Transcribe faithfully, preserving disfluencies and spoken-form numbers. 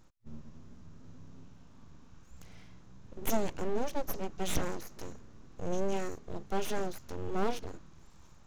Джой, а можно тебя, пожалуйста? Меня, ну пожалуйста, можно?